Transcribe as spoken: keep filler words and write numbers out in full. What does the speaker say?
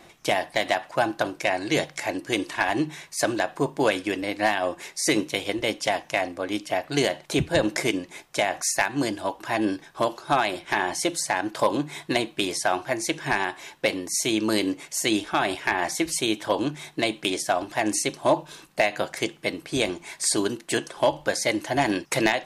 จากระดับความต้องการเลือดขั้นพื้นฐานสำหรับผู้ป่วยอยู่ในลาวซึ่งจะเห็นได้จากการบริจาคเลือดที่เพิ่มขึ้นจาก สามหมื่นหกพันหกร้อยห้าสิบสาม ถงในปี สองพันสิบห้า เป็น สี่หมื่นสี่ร้อยห้าสิบสี่ ถงในปี สองพันสิบหก แต่ก็คิดเป็นเพียง ศูนย์จุดหกเปอร์เซ็นต์ เท่านั้นขณะ